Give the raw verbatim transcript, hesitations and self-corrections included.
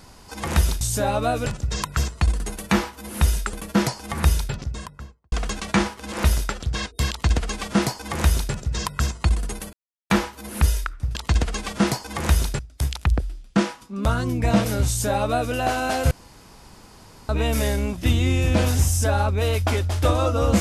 سبب Manga no sabe hablar, sabe mentir, sabe que todos